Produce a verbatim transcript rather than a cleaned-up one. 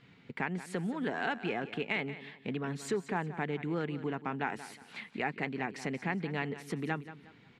Kan semula P L K N yang dimansuhkan pada dua ribu lapan belas. Ia akan dilaksanakan dengan sembilan